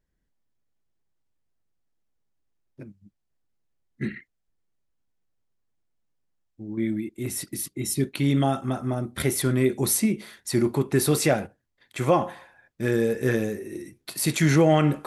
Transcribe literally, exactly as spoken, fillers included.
Oui, oui. Et, ce et ce qui m'a m'a- m'a impressionné aussi, c'est le côté social. Tu vois, euh, euh, si tu joues en,